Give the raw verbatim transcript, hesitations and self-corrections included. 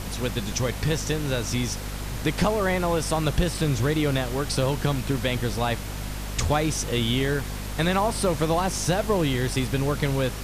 It's with the Detroit Pistons, as he's the color analyst on the Pistons radio network, so he'll come through Bankers Life twice a year. And then also for the last several years, he's been working with